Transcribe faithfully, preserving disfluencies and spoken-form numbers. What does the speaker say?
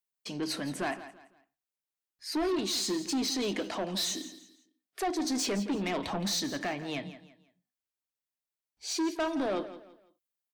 情的存在。所以《史记》是一个通史，在这之前并没有通史的概念。西方的